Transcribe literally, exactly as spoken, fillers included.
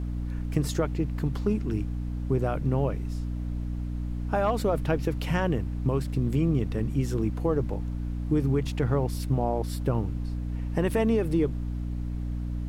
constructed completely without noise. I also have types of cannon, most convenient and easily portable, with which to hurl small stones. And if any of the